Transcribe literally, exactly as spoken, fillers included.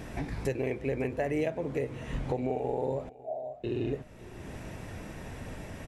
Se no implementaría porque como el